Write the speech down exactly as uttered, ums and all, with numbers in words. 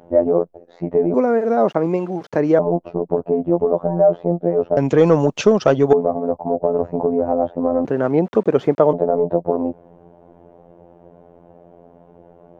Ya yo, si te digo la verdad, o sea, a mí me gustaría mucho, porque yo por lo general siempre, o sea, entreno mucho, o sea, yo voy más o menos como cuatro o cinco días a la semana a entrenamiento, pero siempre hago entrenamiento por mí.